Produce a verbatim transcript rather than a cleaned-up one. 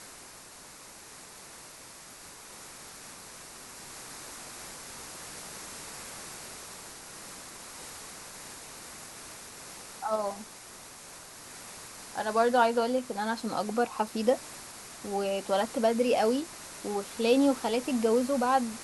اه، انا برضو عايزه اقولك ان انا عشان اكبر حفيده واتولدت بدري قوي، وخلاني وخالاتي اتجوزوا بعد